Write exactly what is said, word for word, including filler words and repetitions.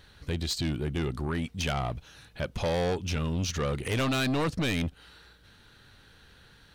They just do they do a great job at Paul Jones Drug, eight oh nine North Main.